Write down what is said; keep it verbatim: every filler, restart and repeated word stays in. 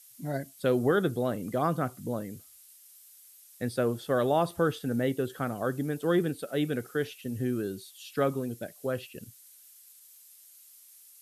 Right. So we're to blame. God's not to blame. And so for a lost person to make those kind of arguments, or even even a Christian who is struggling with that question,